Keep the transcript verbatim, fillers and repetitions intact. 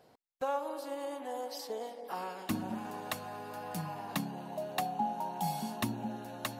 Those innocent eyes.